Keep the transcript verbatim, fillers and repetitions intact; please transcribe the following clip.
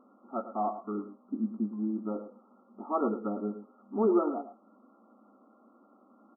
touch hot for P E P G, but the hotter the better. I'm only running at